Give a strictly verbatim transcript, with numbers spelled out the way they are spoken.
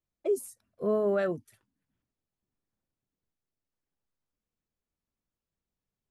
É isso? Ou é outro?